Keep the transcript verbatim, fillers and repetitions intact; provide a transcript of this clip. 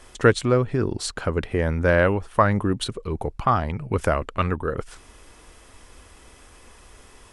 stretched low hills covered here and there with fine groups of oak or pine without undergrowth.